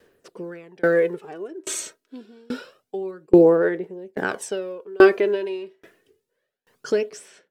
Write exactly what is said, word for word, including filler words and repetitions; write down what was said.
grandeur and violence mm-hmm. or gore or anything like that. So I'm not getting any clicks